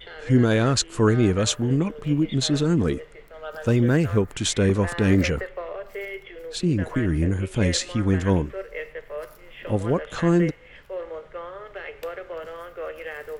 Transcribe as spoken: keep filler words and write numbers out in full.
who may ask for any of us will not be witnesses only. They may help to stave off danger. Seeing query in her face, he went on. Of what kind?